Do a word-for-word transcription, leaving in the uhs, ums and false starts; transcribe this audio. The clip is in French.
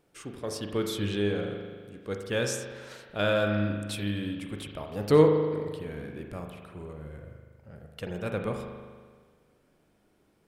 choux principaux de sujets euh, du podcast. Euh, tu, du coup, tu pars bientôt. Donc, euh, départ du coup euh, Canada d'abord.